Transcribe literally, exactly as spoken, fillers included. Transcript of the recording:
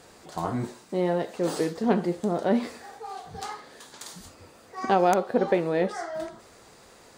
time. Yeah, that killed bedtime, definitely. Oh well, could have been worse.